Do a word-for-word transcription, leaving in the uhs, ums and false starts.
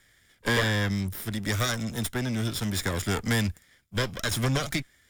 Øhm, fordi vi har en, en spændende nyhed, som vi skal afsløre. Men hvor, altså, hvornår gik